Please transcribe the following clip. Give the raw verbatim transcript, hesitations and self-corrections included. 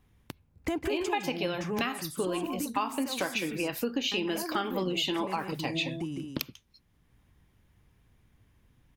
In particular, max pooling is often structured via Fukushima's convolutional architecture.